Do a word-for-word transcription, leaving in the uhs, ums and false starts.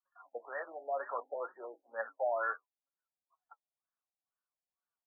the Canadian Medical Association, and for